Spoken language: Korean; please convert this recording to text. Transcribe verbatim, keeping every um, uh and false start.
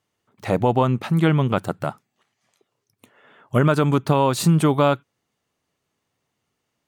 대법원 판결문 같았다. 얼마 전부터 신조가